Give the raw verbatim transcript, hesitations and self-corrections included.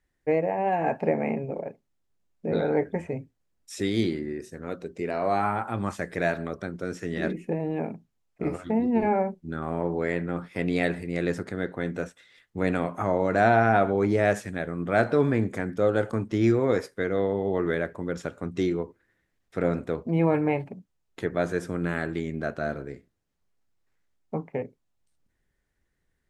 Era tremendo, ¿vale? De verdad Claro. que sí. Sí, se no, te tiraba a masacrar, no tanto a enseñar. Sí, señor. Sí, Oye, señor. no, bueno, genial, genial eso que me cuentas. Bueno, ahora voy a cenar un rato. Me encantó hablar contigo. Espero volver a conversar contigo pronto. Igualmente. Que pases una linda tarde. Ok.